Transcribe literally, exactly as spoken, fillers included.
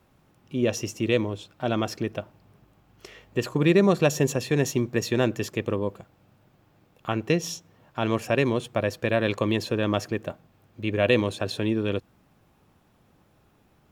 y asistiremos a la mascleta. Descubriremos las sensaciones impresionantes que provoca. Antes, almorzaremos para esperar el comienzo de la mascleta. Vibraremos al sonido de los